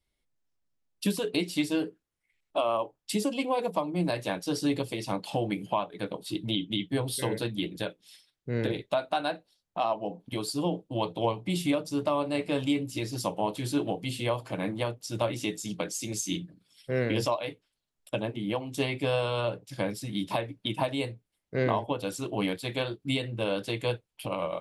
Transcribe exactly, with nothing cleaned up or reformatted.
就是诶，其实呃，其实另外一个方面来讲，这是一个非常透明化的一个东西，你你不用收着掖着。对，嗯当当然啊、我有时候我我必须要知道那个链接是什么，就是我必须要可能要知道一些基本信息，比如嗯说，哎，可能你用这个可能是以太以太链，然后嗯或者是我有这个链的这个呃